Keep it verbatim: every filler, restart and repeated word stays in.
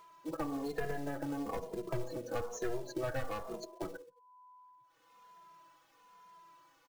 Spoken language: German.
Nun kommen Niederländerinnen aus dem Konzentrationslager Ravensbrück.